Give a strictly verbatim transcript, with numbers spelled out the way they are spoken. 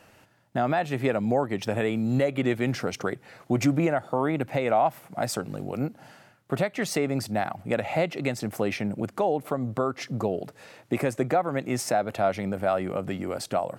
Now imagine if you had a mortgage that had a negative interest rate. Would you be in a hurry to pay it off? I certainly wouldn't. Protect your savings now. You got to hedge against inflation with gold from Birch Gold, because the government is sabotaging the value of the U S dollar.